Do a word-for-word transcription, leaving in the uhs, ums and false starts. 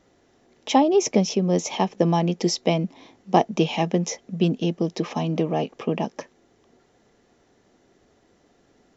Chinese consumers have the money to spend but they haven't been able to find the right product